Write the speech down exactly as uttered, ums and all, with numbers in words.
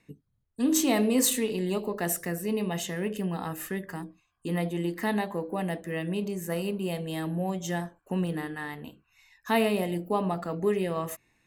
Nchi ya Misri iliyoko kaskazini mashariki mwa Afrika inajulikana kwa kuwa na piramidi zaidi ya mia moja kumi na nane. Haya yalikuwa makaburi ya wafalme